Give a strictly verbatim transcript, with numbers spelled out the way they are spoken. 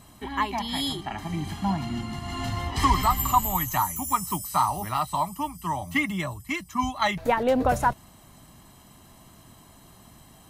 ไอดีสารคดีสักหน่อยนึงสูตรลับขโมยใจทุกวันศุกร์เสาร์เวลาสองทุ่มตรงที่เดียวที่ True ไอ อย่าลืมกดซับ